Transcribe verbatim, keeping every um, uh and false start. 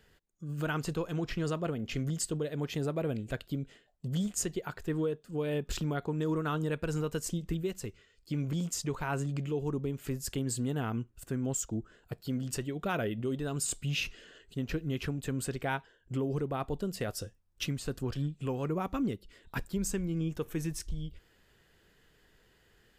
v rámci toho emočního zabarvení. Čím víc to bude emočně zabarvený, tak tím víc se ti aktivuje tvoje přímo jako neuronální reprezentace té věci. Tím víc dochází k dlouhodobým fyzickým změnám v tvém mozku a tím víc se ti ukládají. Dojde tam spíš k něčo, něčemu, čemu se říká dlouhodobá potenciace, čím se tvoří dlouhodobá paměť. A tím se mění to fyzický